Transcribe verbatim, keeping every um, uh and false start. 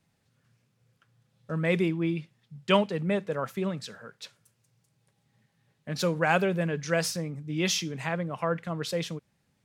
Or maybe we don't admit that our feelings are hurt. And so rather than addressing the issue and having a hard conversation with